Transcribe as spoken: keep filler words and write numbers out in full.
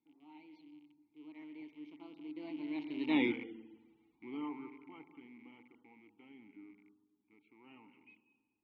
wise and do whatever it is we're supposed to be doing for the rest of the day. Without reflecting back upon the danger that surrounds us.